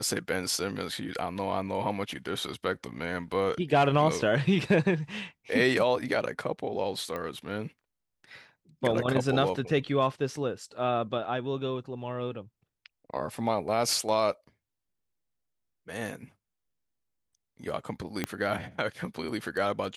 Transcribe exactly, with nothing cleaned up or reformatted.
I say Ben Simmons. He, I know, I know how much you disrespect the man, but He got an you know, all-star. He got- hey, all you got a couple all stars, man. You Well, got a one is couple enough of to them. take you off this list. Uh, but I will go with Lamar Odom. All right, for my last slot, man. Yo, I completely forgot. I completely forgot about